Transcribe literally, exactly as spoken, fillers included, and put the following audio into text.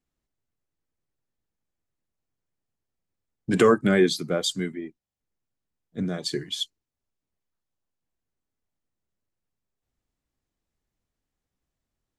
The Dark Knight is the best movie in that series.